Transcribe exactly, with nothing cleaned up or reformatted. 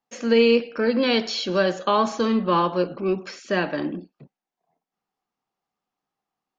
Previously, Greenwich was also involved with Group Seven.